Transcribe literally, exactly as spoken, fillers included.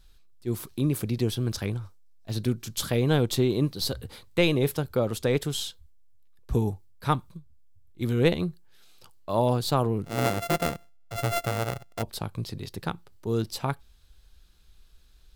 det er jo egentlig fordi, det er jo sådan, man træner. Altså, du, du træner jo til, så dagen efter gør du status på kampen, evaluering, og så har du optakten til næste kamp. Både tak